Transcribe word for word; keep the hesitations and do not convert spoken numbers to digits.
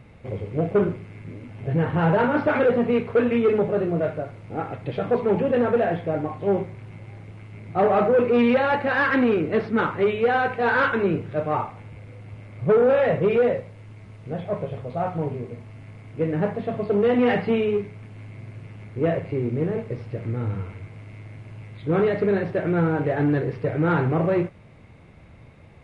مو كل هنا هذا ما استعملته في كلي المفرد المذكر. التشخص موجود هنا بلا إشكال مقصود. أو أقول إياك أعني، اسمع إياك أعني خطاب، هو هي نشعر تشخصات موجودة. قلنا هالتشخص منين يأتي؟ يأتي من الاستعمال. شلون يأتي من الاستعمال؟ لأن الاستعمال مرة